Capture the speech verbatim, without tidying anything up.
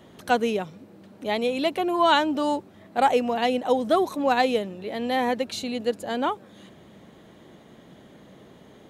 قضية، يعني إلا كان هو عنده رأي معين أو ذوق معين، لأن هذاك الشيء اللي درت أنا